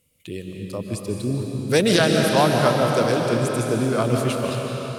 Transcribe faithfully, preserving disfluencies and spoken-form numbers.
stehen. Und da bist ja du, wenn ich einen fragen kann auf der Welt, dann ist das der liebe Arno Fischbach.